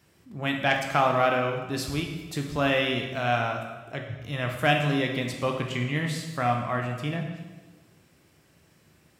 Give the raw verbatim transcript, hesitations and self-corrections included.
went back to Colorado this week to play uh, a, in a friendly against Boca Juniors from Argentina.